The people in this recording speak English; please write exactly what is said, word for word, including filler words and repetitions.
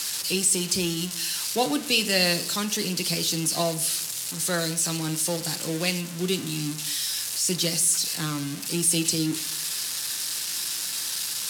E C T, what would be the contraindications of referring someone for that, or when wouldn't you suggest um, E C T?